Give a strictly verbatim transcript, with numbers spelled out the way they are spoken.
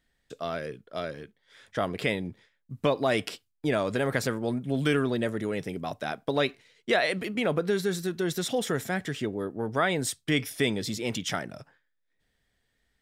uh, uh, John McCain. But like, you know, the Democrats never will, will literally never do anything about that. But like, yeah, it, you know, but there's there's there's this whole sort of factor here where where Ryan's big thing is he's anti-China.